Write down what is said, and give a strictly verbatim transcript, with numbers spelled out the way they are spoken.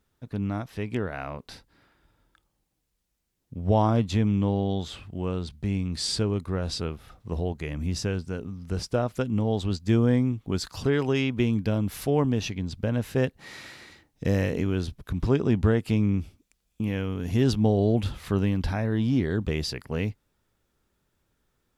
I could not figure out why Jim Knowles was being so aggressive the whole game. He says that the stuff that Knowles was doing was clearly being done for Michigan's benefit. Uh, it was completely breaking, you know, his mold for the entire year, basically.